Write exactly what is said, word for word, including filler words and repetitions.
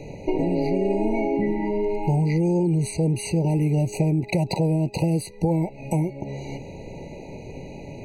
Bonjour, bonjour, nous sommes sur Aligre F M quatre-vingt-treize point un.